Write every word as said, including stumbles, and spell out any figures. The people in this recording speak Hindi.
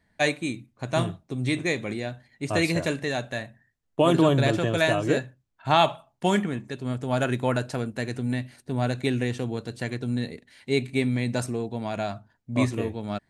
भाई की खत्म, हम्म। तुम जीत गए, बढ़िया। इस तरीके से अच्छा। चलते जाता है। और पॉइंट जो वॉइंट क्लैश मिलते ऑफ हैं उसके क्लैंस है, आगे। हाँ, पॉइंट मिलते हैं तुम्हें, तुम्हारा रिकॉर्ड अच्छा बनता है कि तुमने, तुम्हारा किल रेशो बहुत अच्छा है कि तुमने एक गेम में दस लोगों को मारा, बीस ओके। लोगों को मारा।